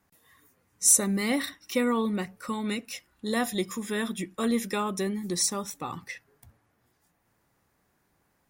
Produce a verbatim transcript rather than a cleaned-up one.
Sa mère, Carol McCormick, lave les couverts du Olive Garden de South Park.